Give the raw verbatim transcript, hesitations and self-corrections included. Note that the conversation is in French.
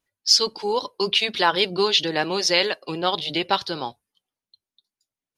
Saucourt occupe la rive gauche de la Moselle, au nord du département.